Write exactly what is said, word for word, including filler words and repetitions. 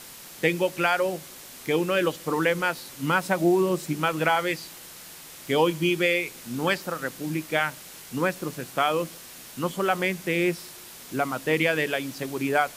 Tengo claro que uno de los problemas más agudos y más graves que hoy vive nuestra República, nuestros estados, no solamente es la materia de la inseguridad,